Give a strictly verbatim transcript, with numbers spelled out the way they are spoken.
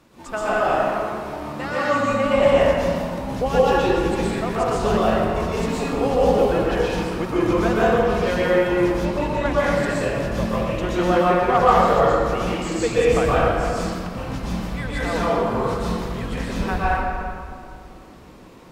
Time. Now the end. Watch as the music comes to life into all dimensions with the revolutionary vocal record set from intergalactic rock stars and space pilots. Here's how it works. Music is packed.